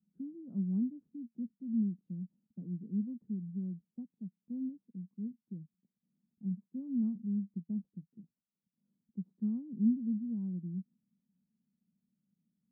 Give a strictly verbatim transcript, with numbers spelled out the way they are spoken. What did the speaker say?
truly a wonderfully gifted nature that was able to absorb such a fullness of great gifts and still not lose the best of gifts, the strong individuality